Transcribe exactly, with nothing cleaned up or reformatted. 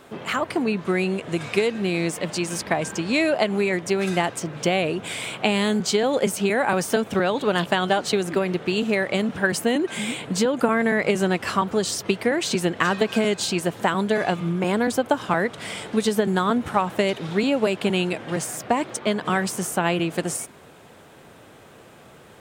How can we bring the good news of Jesus Christ to you? And we are doing that today. And Jill is here. I was so thrilled when I found out she was going to be here in person. Jill Garner is an accomplished speaker. She's an advocate. She's a founder of Manners of the Heart, which is a nonprofit reawakening respect in our society for the